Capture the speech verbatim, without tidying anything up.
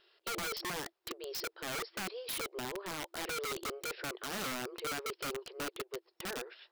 It is not to be supposed that he should know how utterly indifferent I am to everything connected with turf.